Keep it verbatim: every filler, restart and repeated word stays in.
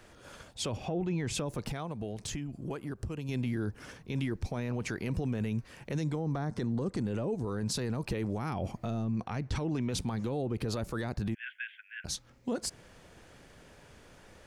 So holding yourself accountable to what you're putting into your into your plan, what you're implementing, and then going back and looking it over and saying, okay, wow, um, I totally missed my goal because I forgot to do this, this, and this. Let's